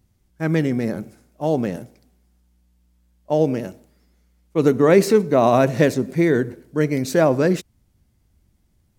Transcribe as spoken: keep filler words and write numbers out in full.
How many men? All men. All men. For the grace of God has appeared, bringing salvation